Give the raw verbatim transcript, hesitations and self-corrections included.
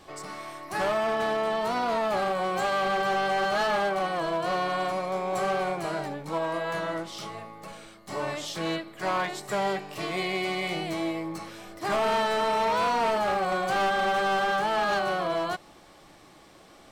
Come and worship, worship Christ the King. Come.